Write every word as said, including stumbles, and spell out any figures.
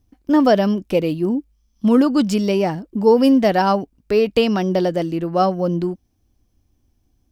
ಲಕ್ನವರಂ ಕೆರೆಯು ಮುಳುಗು ಜಿಲ್ಲೆಯ ಗೋವಿಂದರಾವ್ ಪೇಟೆ ಮಂಡಲದಲ್ಲಿರುವ ಒಂದು ಕೆರೆ.